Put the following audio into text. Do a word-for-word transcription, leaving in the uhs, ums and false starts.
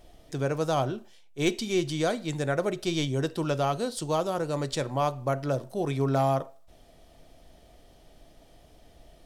வருவதால் ஏடிஏஜிஐ இந்த நடவடிக்கையை எடுத்துள்ளதாக சுகாதார அமைச்சர் மார்க் பட்லர் கூறியுள்ளார்.